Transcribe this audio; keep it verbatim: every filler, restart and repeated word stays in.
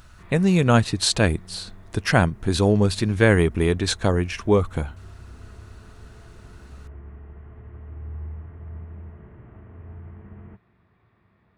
In the United States, the tramp is almost invariably a discouraged worker.